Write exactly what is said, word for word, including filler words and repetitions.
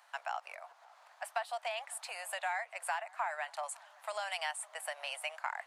on Bellevue. A special thanks to Zadart Exotic Car Rentals for loaning us this amazing car.